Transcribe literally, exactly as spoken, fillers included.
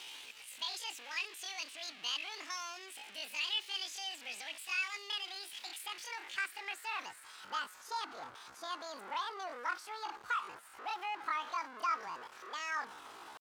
Spacious one, two, and three bedroom homes, designer finishes, resort-style amenities, exceptional customer service. That's Champion. Champion's brand new luxury apartments, River Park of Dublin. Now,